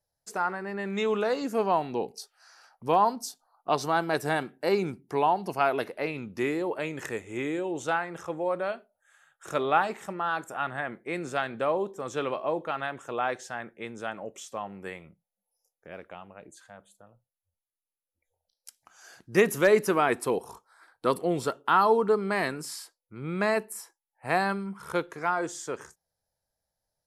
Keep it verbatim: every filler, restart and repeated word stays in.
staan en in een nieuw leven wandelt. Want als wij met hem één plant, of eigenlijk één deel, één geheel zijn geworden, gelijk gemaakt aan hem in zijn dood, dan zullen we ook aan hem gelijk zijn in zijn opstanding. Kun je de camera iets scherp stellen? Dit weten wij toch, dat onze oude mens met hem gekruisigd